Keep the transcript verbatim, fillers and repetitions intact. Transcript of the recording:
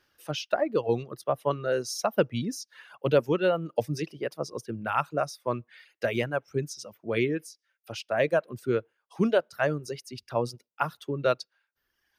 Versteigerung, und zwar von äh, Sotheby's. Und da wurde dann offensichtlich etwas aus dem Nachlass von Diana, Princess of Wales, versteigert und für hundertdreiundsechzigtausendachthundert